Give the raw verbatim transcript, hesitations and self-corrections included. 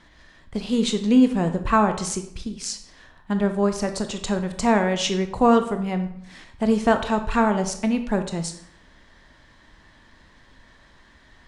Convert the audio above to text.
That he should leave her the power to seek peace, and her voice had such a tone of terror as she recoiled from him, that he felt how powerless any protest